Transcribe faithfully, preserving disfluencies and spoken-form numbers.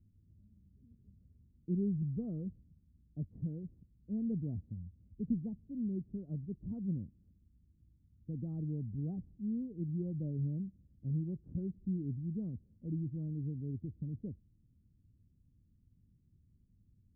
It is both a curse and a blessing, because that's the nature of the covenant. That God will bless you if you obey him, and he will curse you if you don't. Or to use the language of Leviticus twenty-six,